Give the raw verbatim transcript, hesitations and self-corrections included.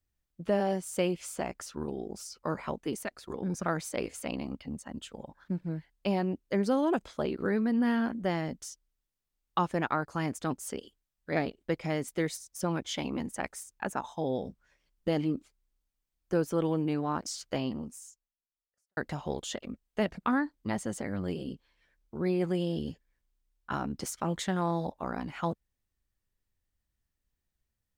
the safe sex rules or healthy sex rules mm-hmm. are safe, sane, and consensual. Mm-hmm. And there's a lot of playroom in that that often our clients don't see, right? Because there's so much shame in sex as a whole that those little nuanced things start to hold shame that aren't necessarily really um, dysfunctional or unhealthy.